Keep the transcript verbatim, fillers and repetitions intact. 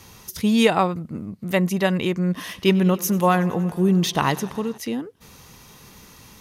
Industrie, wenn sie dann eben den benutzen wollen, um grünen Stahl zu produzieren?